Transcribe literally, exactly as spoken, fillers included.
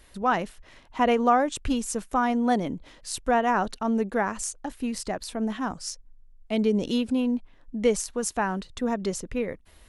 His wife had a large piece of fine linen spread out on the grass a few steps from the house, and in the evening this was found to have disappeared.